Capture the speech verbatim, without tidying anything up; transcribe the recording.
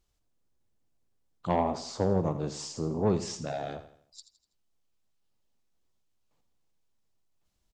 ああ、そうなんです。すごいですね。